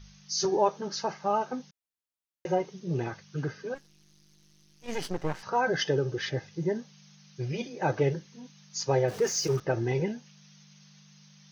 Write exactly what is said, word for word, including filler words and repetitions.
Zuordnungsverfahren seitigen Märkten geführt, die sich mit der Fragestellung beschäftigen, wie die Agenten zweier disjunkter Mengen